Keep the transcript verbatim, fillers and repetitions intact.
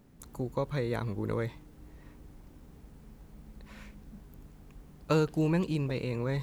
กูก็พยายามของกูนะเว้ยเออกูแม่งอินไปเองเว้ย